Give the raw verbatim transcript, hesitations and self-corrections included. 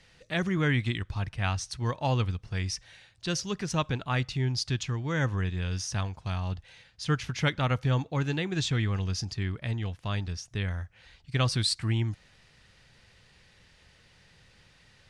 Everywhere you get your podcasts, we're all over the place. Just look us up in iTunes, Stitcher, wherever it is, SoundCloud. Search for Trek dot f m or the name of the show you want to listen to, and you'll find us there. You can also stream